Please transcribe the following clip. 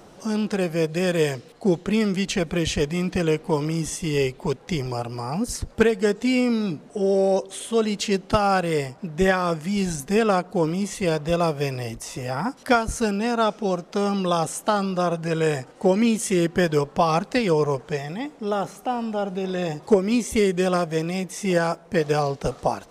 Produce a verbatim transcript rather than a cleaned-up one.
întrevedere cu prim vicepreședintele Comisiei, cu Timmermans. Pregătim o solicitare de aviz de la Comisia de la Veneția ca să ne raportăm la standardele Comisiei pe de o parte, europene, la standardele Comisiei de la Veneția pe de altă parte.